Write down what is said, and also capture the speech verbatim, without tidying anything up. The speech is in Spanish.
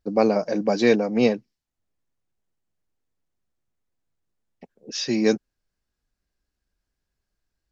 el, Vala- el Valle de la Miel. Sí, en-